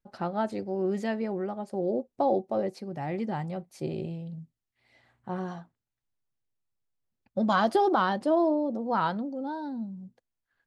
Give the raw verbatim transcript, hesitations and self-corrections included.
가 가지고 의자 위에 올라가서 오빠, 오빠 외치고 난리도 아니었지. 아, 어, 맞아, 맞아. 너 그거 아는구나.